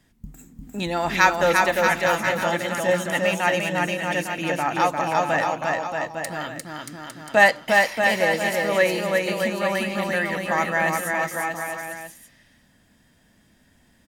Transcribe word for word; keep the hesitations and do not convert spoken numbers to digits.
you know, have you know, those have different differences, and it may not even not even just be about alcohol, but but but um, but but but it is it's really it can really hinder your progress.